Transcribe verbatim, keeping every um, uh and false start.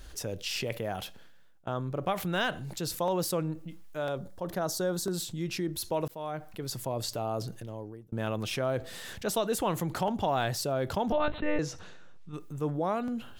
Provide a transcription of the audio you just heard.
to check out. Um, but apart from that, just follow us on uh, podcast services, YouTube, Spotify. Give us a five stars and I'll read them out on the show. Just like this one from Compi. So Compi says, the one